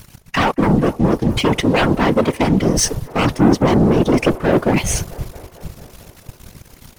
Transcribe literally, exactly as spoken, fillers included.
Outnumbered more than two to one by the defenders, Barton's men made little progress.